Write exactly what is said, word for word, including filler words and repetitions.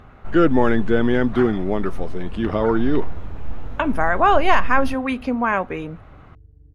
Good morning, Demi. I'm doing wonderful, thank you. How are you? I'm very well, yeah. How's your week in WoW been?